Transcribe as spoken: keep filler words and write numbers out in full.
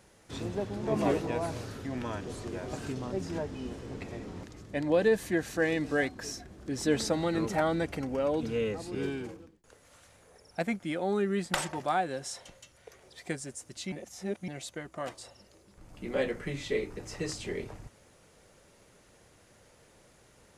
Yes, a few months, yes. A few months. Okay. And what if your frame breaks? Is there someone in town that can weld? Yes, yes. I think the only reason people buy this is because it's the cheapest in their spare parts. You might appreciate its history.